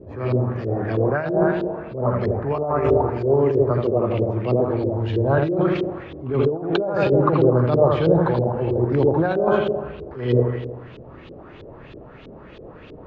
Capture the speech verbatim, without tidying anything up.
laboral, bueno, que actúa en corredores tanto para participantes como funcionarios, y lo que busca es seguir complementando acciones con objetivos claros. Eh,